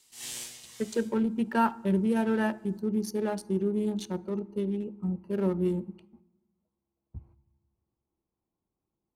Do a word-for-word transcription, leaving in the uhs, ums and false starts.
Etxe-politika Erdi Arora itzuli zela zirudien satortegi anker horiekin.